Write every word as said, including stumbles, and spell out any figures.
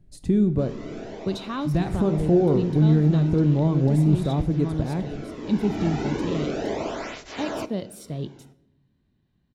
It's two, but which housed that front four, when you're in that third and long, when Mustafa gets back. In fifteen forty-eight. Experts state